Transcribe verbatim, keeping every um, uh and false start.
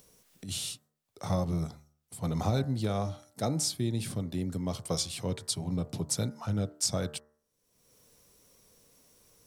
Ich habe vor einem halben Jahr ganz wenig von dem gemacht, was ich heute zu hundert Prozent meiner Zeit